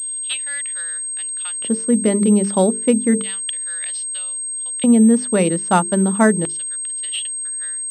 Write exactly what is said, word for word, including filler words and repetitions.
He heard her, unconsciously bending his whole figure down to her as though hoping in this way to soften the hardness of her position for her.